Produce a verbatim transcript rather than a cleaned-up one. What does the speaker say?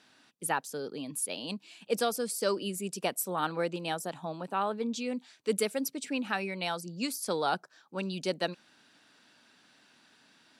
is absolutely insane. It's also so easy to get salon-worthy nails at home with Olive and June. The difference between how your nails used to look when you did them